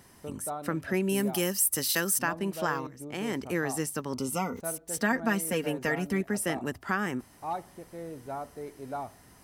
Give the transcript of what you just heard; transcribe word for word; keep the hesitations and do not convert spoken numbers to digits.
From premium gifts to show-stopping flowers and irresistible desserts, start by saving thirty-three percent with Prime.